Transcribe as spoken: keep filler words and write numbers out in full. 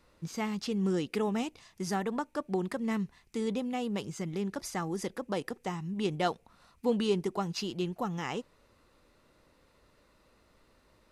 Xa trên mười ki lô mét, gió Đông Bắc cấp bốn, cấp năm, từ đêm nay mạnh dần lên cấp sáu, giật cấp bảy, cấp tám, biển động. Vùng biển từ Quảng Trị đến Quảng Ngãi